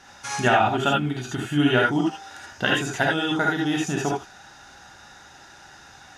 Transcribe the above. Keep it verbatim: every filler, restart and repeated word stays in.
ja, habe ich dann das Gefühl, ja gut, da ist es kein Uruka gewesen, ist auch